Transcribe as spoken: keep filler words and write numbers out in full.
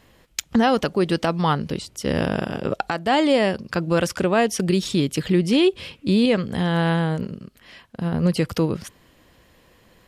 Да, вот такой идет обман. То есть, а далее как бы раскрываются грехи этих людей и ну, тех, кто